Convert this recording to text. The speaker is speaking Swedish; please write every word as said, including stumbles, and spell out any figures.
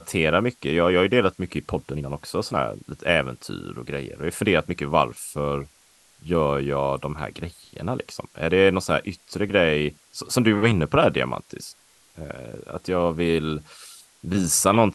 relaterar mycket. Jag, jag har ju delat mycket i podden innan också, sådana här lite äventyr och grejer. Och jag har funderat mycket varför gör jag de här grejerna liksom. Är det någon sån här yttre grej som du var inne på där, Diamantis? Eh, att jag vill visa någon